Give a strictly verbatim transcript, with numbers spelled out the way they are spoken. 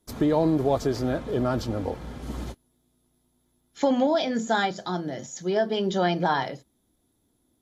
It's beyond what is imaginable. For more insight on this, we are being joined live